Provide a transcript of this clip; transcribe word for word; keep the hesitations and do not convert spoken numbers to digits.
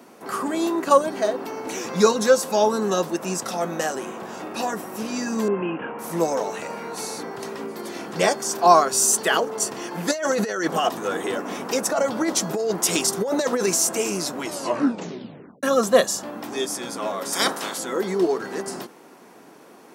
cream-colored head, you'll just fall in love with these Carmelli, perfumey floral hairs. Next, our stout, very, very popular here. It's got a rich, bold taste, one that really stays with you. What the hell is this? This is our sampler, sir. You ordered it.